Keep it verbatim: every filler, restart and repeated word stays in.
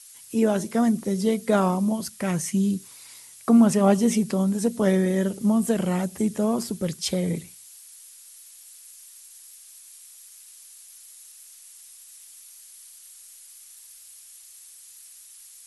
y básicamente llegábamos casi como a ese vallecito donde se puede ver Monserrate y todo, súper chévere.